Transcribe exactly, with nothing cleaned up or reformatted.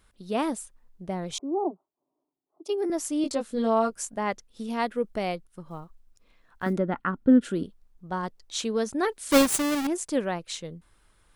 Yes, there she was, sitting on a seat of logs that he had prepared for her, under the apple tree, but she was not facing in his direction.